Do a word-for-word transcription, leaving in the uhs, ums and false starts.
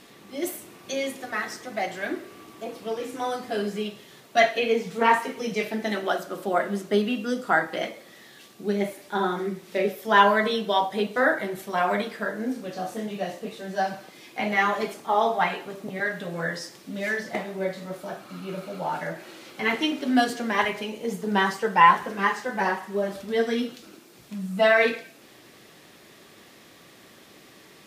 This is the master bedroom. It's really small and cozy, but it is drastically different than it was before. It was baby blue carpet with um, very flowery wallpaper and flowery curtains, which I'll send you guys pictures of. And now it's all white with mirrored doors, mirrors everywhere to reflect the beautiful water. And I think the most dramatic thing is the master bath. The master bath was really very